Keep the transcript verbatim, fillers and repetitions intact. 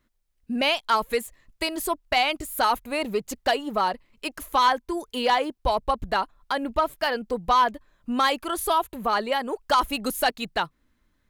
ਮੈਂ ਆਫ਼ਿਸ ਤਿੰਨ ਸੌ ਪੈਂਹਠ ਸਾਫਟਵੇਅਰ ਵਿੱਚ ਕਈ ਵਾਰ ਇੱਕ ਫਾਲਤੂ ਏ ਆਈ ਪੌਪਅਪ ਦਾ ਅਨੁਭਵ ਕਰਨ ਤੋਂ ਬਾਅਦ ਮਾਈਕ੍ਰੋਸਾਫਟ ਵਾਲਿਆਂ ਨੂੰ ਕਾਫ਼ੀ ਗੁੱਸਾ ਕੀਤਾ।